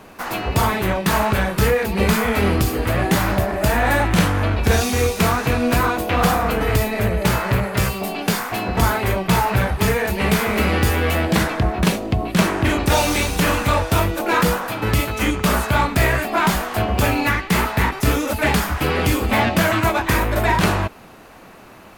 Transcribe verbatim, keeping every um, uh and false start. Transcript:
Why you wanna hit me? Yeah. Tell me 'cause you're not for it. Why you wanna hit me? You told me to go up the block, get you a strawberry pop. When I got back to the flat, you had the rubber at the back.